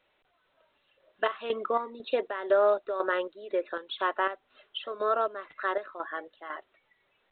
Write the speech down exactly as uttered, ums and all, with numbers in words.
و هنگامی که بلا دامنگیرتان شود شما را مسخره خواهم کرد.